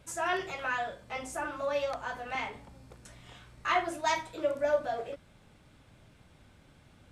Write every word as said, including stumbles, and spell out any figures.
son and, my, and some loyal other men. I was left in a rowboat.